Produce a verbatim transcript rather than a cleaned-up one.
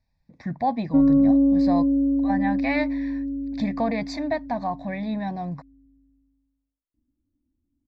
불법이거든요. 그래서 만약에 길거리에 침 뱉다가 걸리면은